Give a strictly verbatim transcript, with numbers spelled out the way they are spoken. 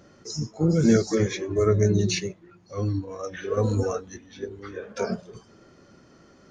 Umukobwa ntiyakoresheje imbaraga nyinshi nka bamwe mu bahanzi bamubanjirije muri iri rushanwa.